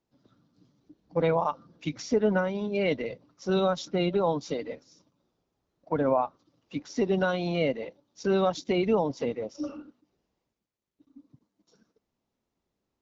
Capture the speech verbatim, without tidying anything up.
これは ピクセルナインエー で通話している音声です。これは ピクセルナインエー で通話している音声です。